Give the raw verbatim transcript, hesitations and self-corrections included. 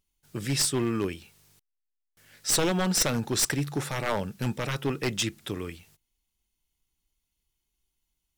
Visul lui. Solomon s-a încuscrit cu Faraon, împăratul Egiptului.